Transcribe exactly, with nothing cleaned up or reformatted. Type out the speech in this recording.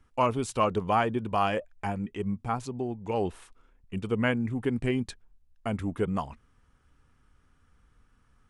Artists are divided by an impassable gulf into the men who can paint and who cannot.